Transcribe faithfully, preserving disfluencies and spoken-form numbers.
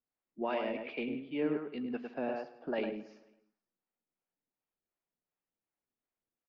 why I came here in the first place.